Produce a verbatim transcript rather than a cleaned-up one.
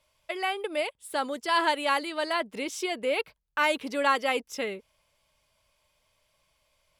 स्विट्जरलैंडमे समूचा हरियालीवला दृश्य देखि आँखि जुड़ा जाइत छैक।